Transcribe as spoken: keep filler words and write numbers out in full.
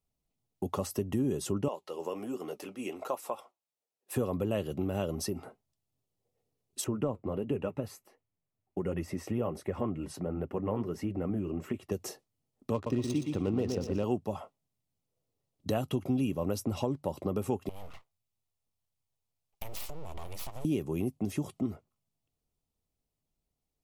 og kaste døde soldater over murene til byen Kaffa, før han beleiret den med hæren sin. Soldatene hadde dødd av pest, og da de sicilianske handelsmennene på den andre siden av muren flyktet, brakte de sykdommen med seg til Europa. Der tok den liv av nesten halvparten av befolkningen. Sarajevo i nitten fjorten.